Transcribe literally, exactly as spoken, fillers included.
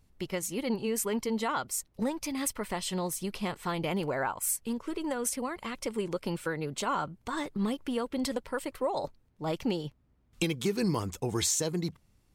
Because you didn't use LinkedIn Jobs. LinkedIn has professionals you can't find anywhere else, including those who aren't actively looking for a new job, but might be open to the perfect role, like me. In a given month, over seventy...